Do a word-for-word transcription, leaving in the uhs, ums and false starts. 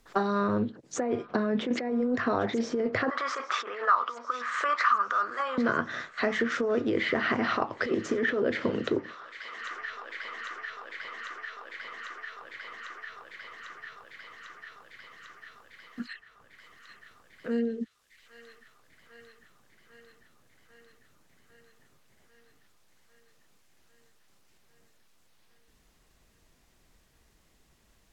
嗯、呃，在嗯、呃、去摘樱桃这些，它的这些体力劳动会非常的累吗？还是说也是还好可以接受的程度？嗯